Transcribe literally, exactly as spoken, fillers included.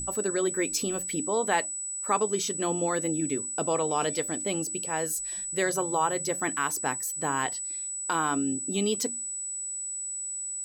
with a really great team of people that probably should know more than you do about a lot of different things, because there's a lot of different aspects that um, you need to